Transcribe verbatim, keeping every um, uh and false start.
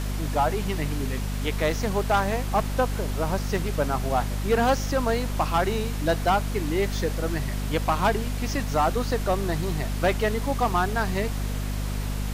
गाड़ी ही नहीं मिलेगी। ये कैसे होता है, अब तक रहस्य ही बना हुआ है। ये रहस्यमयी पहाड़ी लद्दाख के लेह क्षेत्र में है। ये पहाड़ी किसी जादू से कम नहीं है। वैज्ञानिकों का मानना है